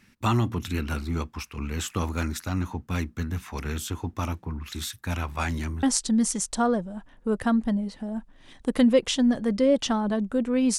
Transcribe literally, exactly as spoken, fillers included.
πάνω από τριάντα δύο αποστολές. Στο Αφγανιστάν έχω πάει πέντε φορές, έχω παρακολουθήσει καραβάνια. To Missus Tolliver, who accompanied her, the conviction that the dear child had good reason